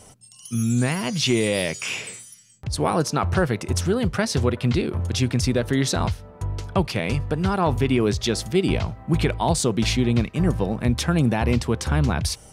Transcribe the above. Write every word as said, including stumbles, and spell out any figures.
Magic. So while it's not perfect, it's really impressive what it can do, but you can see that for yourself. Okay, but not all video is just video. We could also be shooting an interval and turning that into a time lapse.